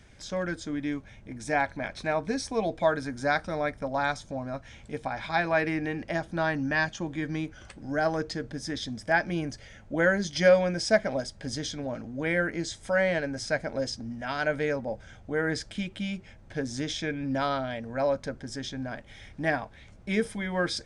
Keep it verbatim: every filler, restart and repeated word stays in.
sorted, so we do exact match. Now, this little part is exactly like the last formula. If I highlight it in F nine, match will give me relative positions. That means where is Joe in the second list? Position one. Where is Fran in the second list? Not available. Where is Kiki? Position nine, relative position nine. Now, if we were